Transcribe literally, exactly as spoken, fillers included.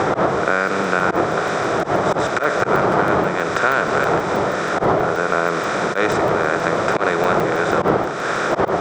and uh, suspect that I'm traveling in time, really. Uh, that I'm basically, I think, twenty-one years old.